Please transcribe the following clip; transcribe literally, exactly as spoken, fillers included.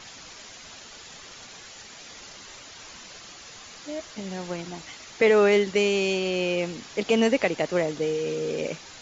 Era buena. Pero el de. El que no es de caricatura, el de.